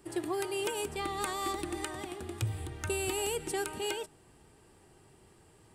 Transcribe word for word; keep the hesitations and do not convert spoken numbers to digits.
ভুলে যায় কে চোখে